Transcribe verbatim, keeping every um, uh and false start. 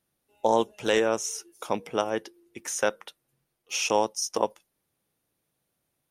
All players complied except shortstop